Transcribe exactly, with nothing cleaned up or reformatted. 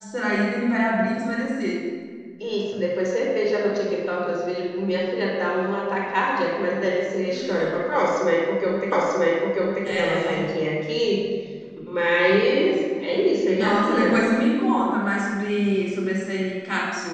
distraída, ele vai abrir e você vai descer. Isso, depois você veja no TikTok os vídeos. Minha filha dá um ataque cardíaco, mas deve ser história para próxima, hein? Porque eu tenho, porque eu tenho que dar uma É. saidinha aqui. Mas é isso, eu já Nossa, vi. depois você me conta mais sobre, sobre essa aí, cápsula.